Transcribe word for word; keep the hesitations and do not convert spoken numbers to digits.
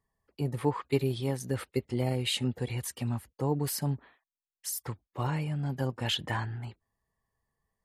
и двух переездов петляющим турецким автобусом, ступаю на долгожданный